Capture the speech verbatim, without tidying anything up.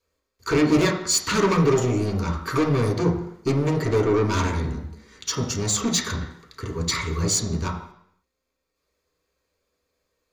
그를 일약 스타로 만들어준 이유인가? 그것 외에도 있는 그대로를 말하려는 청춘의 솔직함 그리고 자유가 있습니다.